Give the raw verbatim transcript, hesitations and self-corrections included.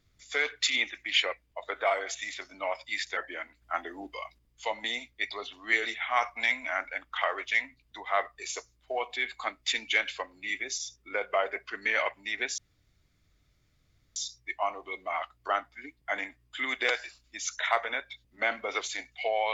thirteenth bishop of the Diocese of the Northeast Caribbean and Aruba. For me, it was really heartening and encouraging to have a supportive contingent from Nevis, led by the Premier of Nevis, the Honorable Mark Brantley, and included his cabinet, members of Saint Paul